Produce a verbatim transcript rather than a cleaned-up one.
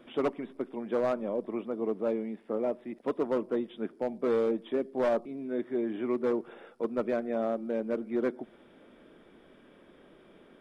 w szerokim spektrum działania, od różnego rodzaju instalacji fotowoltaicznych, pomp ciepła, innych źródeł odnawiania energii, rekuperacji